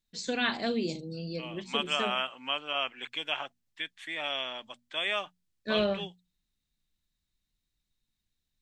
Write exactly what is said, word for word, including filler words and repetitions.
بسرعة قوي يعني، هي اه، اللبس بسرعة. مرة مرة قبل كده حطيت فيها بطاية اه. برضو.